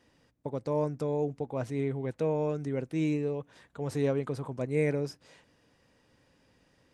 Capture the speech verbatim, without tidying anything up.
Un poco tonto, un poco así juguetón, divertido, cómo se lleva bien con sus compañeros.